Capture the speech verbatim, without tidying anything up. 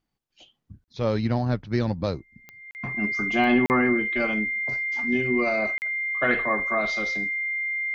So you don't have to be on a boat. And for January, we've got a new uh, credit card processing.